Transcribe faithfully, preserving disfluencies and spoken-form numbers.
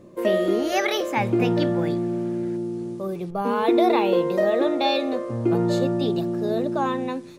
Favourite സ്ഥലത്തേക്ക് പോയി. ഒരുപാട് റൈഡുകൾ ഉണ്ടായിരുന്നു. പക്ഷെ തിരക്കുകൾ കാരണം